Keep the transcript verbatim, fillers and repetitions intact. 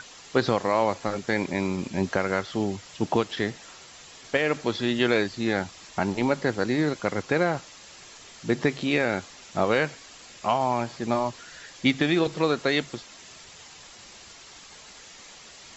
pues ahorraba bastante en, en, en cargar su, su coche, pero pues sí, yo le decía, anímate a salir de la carretera, vete aquí a, a ver, no, es que no. Y te digo otro detalle, pues